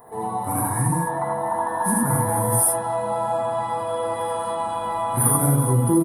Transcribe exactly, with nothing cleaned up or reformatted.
Para él y para mí. Recordar con todo